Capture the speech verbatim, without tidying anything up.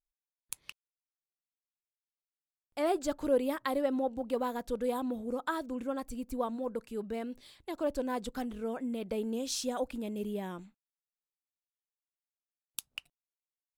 Elijah Kururia ariwe mũmbunge wa Gatundu ya mũhuro athurirwo na tigiti wa mũndũ kĩũmbe nĩ akoretwo na njũkanĩrĩro nenda-inĩ cia ũkinyanĩria.